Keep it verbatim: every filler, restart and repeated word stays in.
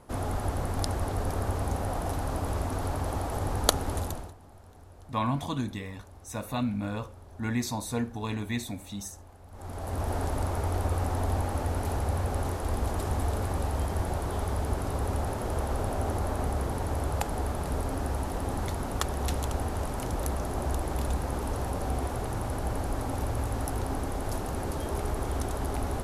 Dans l'entre-deux-guerres, sa femme meurt, le laissant seul pour élever son fils.